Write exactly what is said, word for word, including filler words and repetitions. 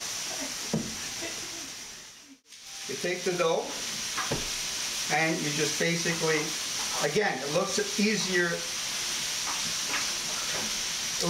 You take the dough and you just basically, again, it looks easier, it